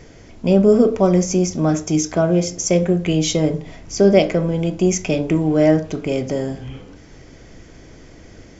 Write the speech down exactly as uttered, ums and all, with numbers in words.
neighbourhood policies must discourage segregation so that communities can do well together